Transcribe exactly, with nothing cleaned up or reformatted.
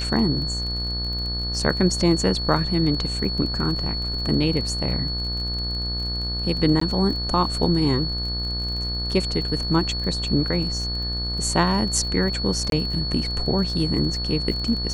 friends. Circumstances brought him into frequent contact with the natives there. A benevolent, thoughtful man, gifted with much Christian grace, the sad spiritual state of these poor heathens gave the deepest